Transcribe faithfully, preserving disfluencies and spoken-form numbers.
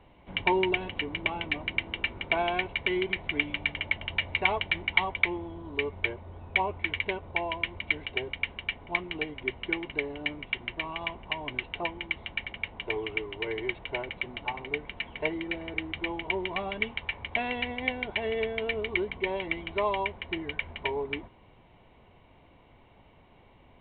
Pull at Jemima, fast eighty-three, shouting out full of pep. Watch your step, watch your step. One-legged Joe dancing round on his toes. Throws away his crutch and hollers, hey, let her go, oh honey. Hail, hail, the gang's all here for the